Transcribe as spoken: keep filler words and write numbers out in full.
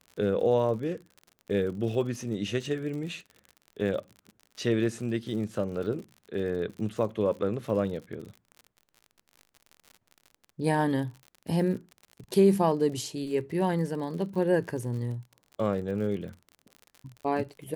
Ee, o abi e, bu hobisini işe çevirmiş. Ee, çevresindeki insanların e, mutfak dolaplarını falan yapıyordu. Yani hem keyif aldığı bir şeyi yapıyor, aynı zamanda para kazanıyor. Aynen öyle. Gayet güzel.